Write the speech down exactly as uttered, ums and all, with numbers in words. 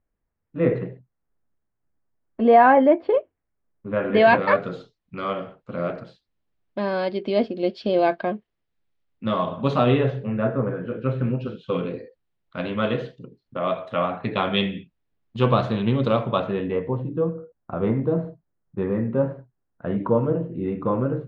Leche. ¿Le dabas leche La de leche para vaca? gatos. No, no, para gatos. Ah, yo te iba a decir leche de vaca. No, vos sabías un dato. Mira, yo, yo sé mucho sobre animales. Pero traba- trabajé también. Yo pasé en el mismo trabajo, pasé del depósito a ventas, de ventas a e-commerce y de e-commerce